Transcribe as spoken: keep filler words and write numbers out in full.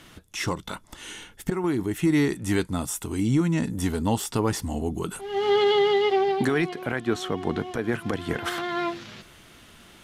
черта. Впервые в эфире девятнадцатого июня девяносто восьмого года. Говорит Радио Свобода. Поверх барьеров.